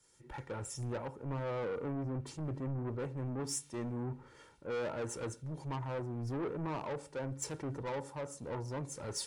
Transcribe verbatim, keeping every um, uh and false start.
Packers, die sind ja auch immer irgendwie so ein Team, mit dem du rechnen musst, den du äh, als, als Buchmacher sowieso immer auf deinem Zettel drauf hast und auch sonst als